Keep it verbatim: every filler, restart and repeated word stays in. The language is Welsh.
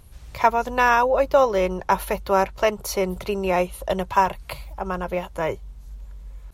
Cafodd naw oedolyn a phedwar plentyn driniaeth yn y parc am anafiadau.